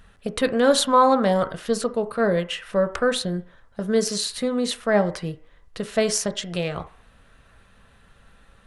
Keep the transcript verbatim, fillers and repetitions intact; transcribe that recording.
It took no small amount of physical courage for a person of Missus Toomey's frailty to face such a gale.